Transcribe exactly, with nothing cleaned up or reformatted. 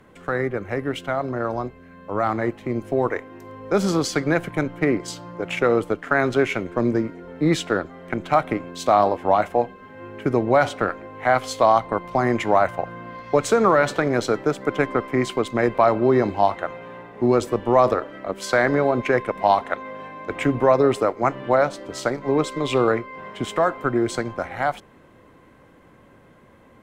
trade in Hagerstown, Maryland around eighteen forty. This is a significant piece that shows the transition from the Eastern Kentucky style of rifle to the Western half-stock or plains rifle. What's interesting is that this particular piece was made by William Hawken, who was the brother of Samuel and Jacob Hawken, the two brothers that went west to Saint Louis, Missouri to start producing the half